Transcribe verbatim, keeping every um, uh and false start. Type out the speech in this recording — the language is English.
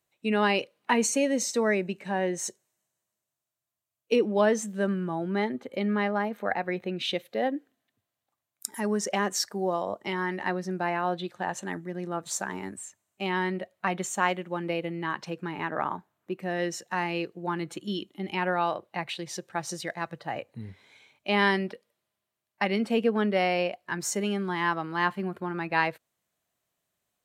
You know, I, I say this story because it was the moment in my life where everything shifted. I was at school and I was in biology class and I really loved science. And I decided one day to not take my Adderall because I wanted to eat. And Adderall actually suppresses your appetite. Mm. And I didn't take it one day. I'm sitting in lab. I'm laughing with one of my guy